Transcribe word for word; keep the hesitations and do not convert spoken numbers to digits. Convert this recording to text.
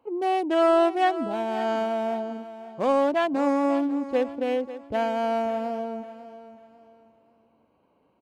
Ne dove andar, ora non c'è fretta.